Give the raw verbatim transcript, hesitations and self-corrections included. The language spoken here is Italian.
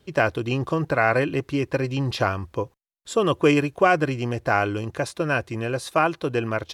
capitato di incontrare le pietre d'inciampo. Sono quei riquadri di metallo incastonati nell'asfalto del marciapiede